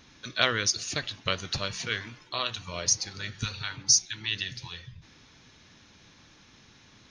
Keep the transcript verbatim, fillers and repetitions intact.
and areas affected by the typhoon are advised to leave their homes immediately.